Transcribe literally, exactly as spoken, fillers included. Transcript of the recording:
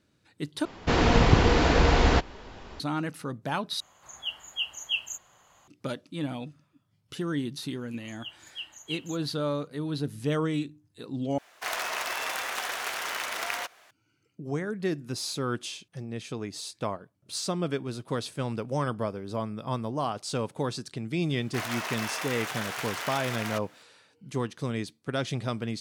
It took on it for about, but you know, periods here and there. It was a it was a very long. Where did the search initially start? Some of it was, of course, filmed at Warner Brothers on the, on the lot. So, of course, it's convenient if you can stay kind of close by. And I know George Clooney's production company